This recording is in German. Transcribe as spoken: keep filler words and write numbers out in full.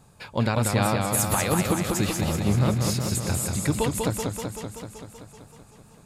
Und da das Jahr zweiundfünfzig Folgen hat, ist das die Geburtstagsfolge.